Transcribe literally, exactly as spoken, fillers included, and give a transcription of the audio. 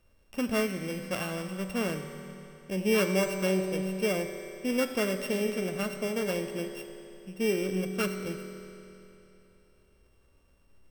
composedly for Alan's return. And here, more strangely still, he looked at a change in the household arrangements due in the first instance